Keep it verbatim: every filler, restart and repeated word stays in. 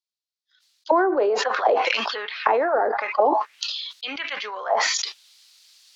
Four ways of life include hierarchical, individualist,